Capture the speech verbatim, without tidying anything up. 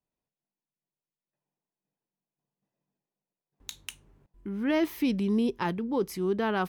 Redfield ní àdúgbò tí ó dára